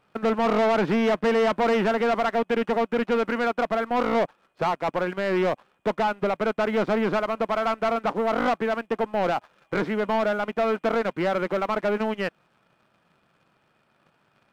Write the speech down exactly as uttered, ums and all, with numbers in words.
El Morro García pelea por ella, le queda para Cauterucho, Cauterucho de primera atrás para el Morro, saca por el medio, tocando la pelota Ariosa, Ariosa la manda para Aranda, Aranda juega rápidamente con Mora, recibe Mora en la mitad del terreno, pierde con la marca de Núñez.